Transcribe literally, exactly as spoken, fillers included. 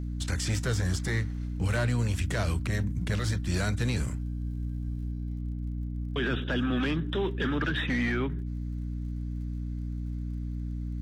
taxistas en este horario unificado? ¿Qué, qué receptividad han tenido? Pues hasta el momento hemos recibido